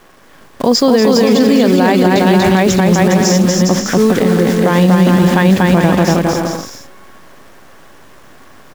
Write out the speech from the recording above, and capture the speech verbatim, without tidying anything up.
Also, there is usually a lag between price movements of crude and refined products.